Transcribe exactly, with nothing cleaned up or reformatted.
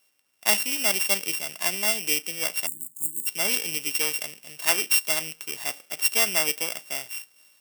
Ashley Madison is an online dating website that targets married individuals and encourages them to have extramarital affairs.